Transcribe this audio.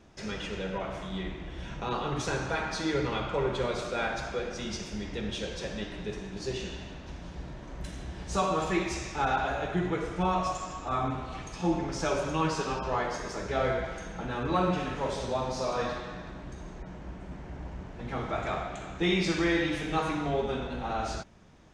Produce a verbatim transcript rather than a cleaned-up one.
to make sure they're right for you. Uh, I'm going to stand back to you, and I apologise for that, but it's easier for me to demonstrate technique in a different position. Start with my feet uh, a good width apart, um, holding myself nice and upright as I go. I'm now lunging across to one side and coming back up. These are really for nothing more than uh,